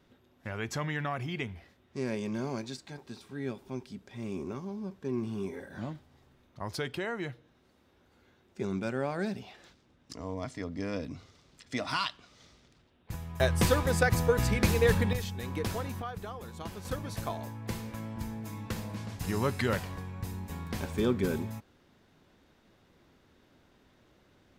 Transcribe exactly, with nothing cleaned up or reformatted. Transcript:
Yeah, they tell me you're not heating. Yeah, you know, I just got this real funky pain all up in here. Well, I'll take care of you. Feeling better already. Oh, I feel good. I feel hot. At Service Experts Heating and Air Conditioning, get twenty-five dollars off a service call. You look good. I feel good.